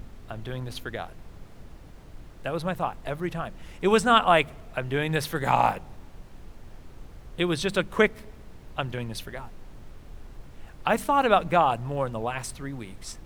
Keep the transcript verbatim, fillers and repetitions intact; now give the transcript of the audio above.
I'm doing this for God. That was my thought every time. It was not like, I'm doing this for God. It was just a quick, I'm doing this for God. I thought about God more in the last three weeks